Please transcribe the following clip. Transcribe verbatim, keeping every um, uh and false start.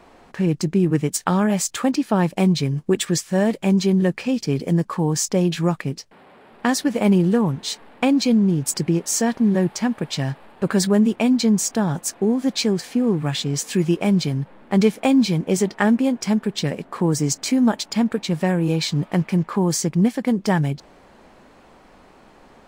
appeared to be with its R S twenty-five engine, which was third engine located in the core stage rocket. As with any launch, engine needs to be at certain low temperature, because when the engine starts, all the chilled fuel rushes through the engine, and if engine is at ambient temperature, it causes too much temperature variation and can cause significant damage.